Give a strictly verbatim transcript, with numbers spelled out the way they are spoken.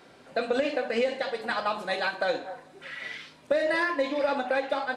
tầm beli tầm thể hiện trong việc nào đom này làm từ bên na này du ra mình đây chọn